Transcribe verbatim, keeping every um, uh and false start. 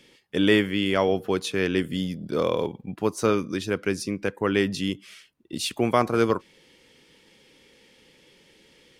elevii au o voce, elevii uh, pot să își reprezinte colegii și cumva într-adevăr